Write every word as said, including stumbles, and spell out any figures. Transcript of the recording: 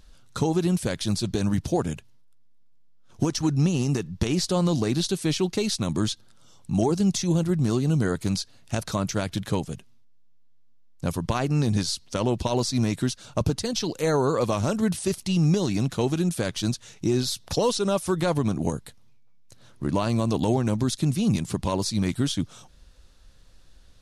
COVID infections have been reported, which would mean that based on the latest official case numbers, more than two hundred million Americans have contracted COVID. Now, for Biden and his fellow policymakers, a potential error of one hundred fifty million COVID infections is close enough for government work. Relying on the lower number is convenient for policymakers who